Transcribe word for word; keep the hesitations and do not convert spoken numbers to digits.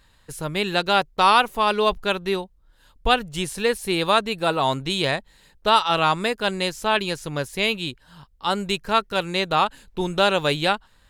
तुस बड़े समें लगातार फालो-अप करदे ओ, पर जिसलै सेवा दी गल्ल औंदी ऐ तां अरामै कन्नै साढ़ियें समस्याएं गी अनदिक्खा करने दा तुं'दा रवैया